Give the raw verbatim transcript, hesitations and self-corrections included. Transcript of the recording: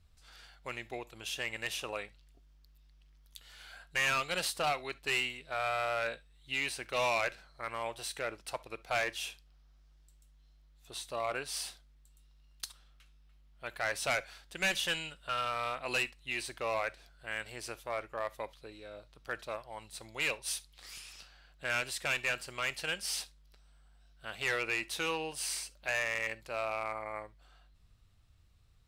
when we bought the machine initially. Now I'm going to start with the uh, user guide, and I'll just go to the top of the page for starters. Okay, so to mention uh, Elite User Guide, and here's a photograph of the, uh, the printer on some wheels. Now just going down to maintenance, uh, here are the tools and uh,